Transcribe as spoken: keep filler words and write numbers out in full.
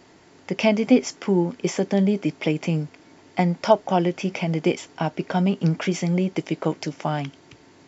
the candidates pool is certainly depleting and top quality candidates are becoming increasingly difficult to find